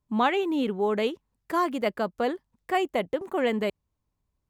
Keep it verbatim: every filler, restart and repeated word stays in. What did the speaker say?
மழைநீர் ஓடை, காகிதக் கப்பல், கைதட்டும் குழந்தை.